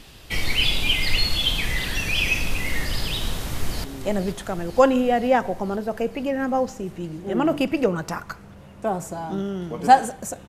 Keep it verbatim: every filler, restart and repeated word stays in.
Yana vitu kama hivyo. Kwa ni hiari yako kama unaweza kaipiga namba au usipige. Mm. Maana ukipiga unataka. Sawa sawa. Mm.